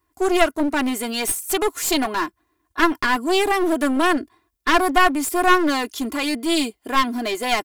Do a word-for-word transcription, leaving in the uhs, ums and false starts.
कुरियार कम्पानिजों एसेबो खुसि नङा। आं आगुयै रां होदोंमोन आरो दा बिसोर आंनो खिन्थायो दि रां होनाय जायाखै।